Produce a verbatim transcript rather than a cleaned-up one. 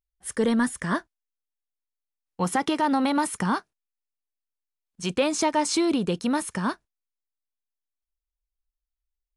作れますか？お酒が飲めますか？自転車が修理できますか？